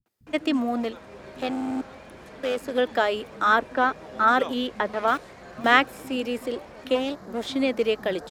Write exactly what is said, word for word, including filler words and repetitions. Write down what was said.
രണ്ടായിരത്തി മൂന്നിൽ Henry റേസുകൾക്കായി ആർക്ക R E അഥവാ മാക്സ് സീരീസിൽ കെയ്ൽ ബുഷിനെതിരെ കളിച്ചു.